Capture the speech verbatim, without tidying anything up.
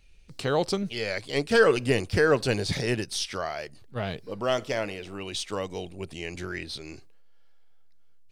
Carrollton? Yeah, and Carroll again, Carrollton has hit its stride. Right. But Brown County has really struggled with the injuries, and